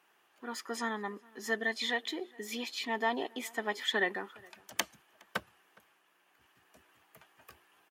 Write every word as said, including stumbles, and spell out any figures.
"Rozkazano nam zebrać rzeczy, zjeść śniadanie i stawać w szeregach."